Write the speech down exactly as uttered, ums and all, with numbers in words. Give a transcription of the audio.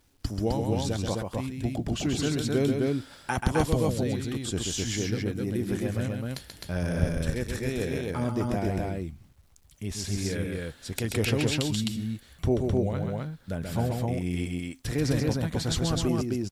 pouvoir vous apporter beaucoup pour ceux et celles qui veulent approfondir tout ce sujet-là, il est vraiment euh, très, très en détail. Et c'est, euh, c'est quelque chose qui, pour, pour moi, dans le fond, est très important que ce soit en business.